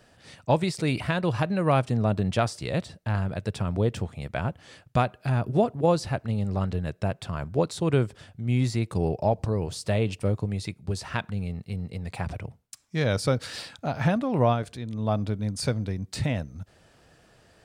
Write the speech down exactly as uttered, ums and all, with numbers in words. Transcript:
Obviously, Handel hadn't arrived in London just yet um, at the time we're talking about, but uh, what was happening in London at that time? What sort of music or opera or staged vocal music was happening in, in, in the capital? Yeah, so uh, Handel arrived in London in seventeen ten.